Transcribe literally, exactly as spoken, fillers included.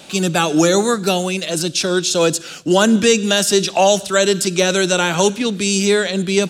talking about where we're going as a church. So it's one big message all threaded together that I hope you'll be here and be a